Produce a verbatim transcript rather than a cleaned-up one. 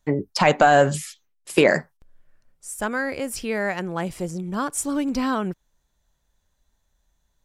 type of fear. Summer is here and life is not slowing down.